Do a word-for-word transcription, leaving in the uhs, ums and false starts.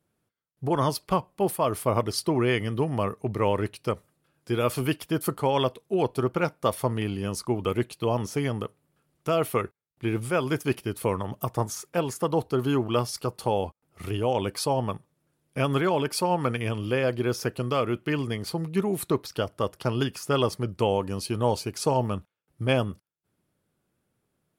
Både hans pappa och farfar hade stora egendomar och bra rykte. Det är därför viktigt för Karl att återupprätta familjens goda rykte och anseende. Därför blir det väldigt viktigt för honom att hans äldsta dotter Viola ska ta realexamen. En realexamen är en lägre sekundärutbildning som grovt uppskattat kan likställas med dagens gymnasieexamen, men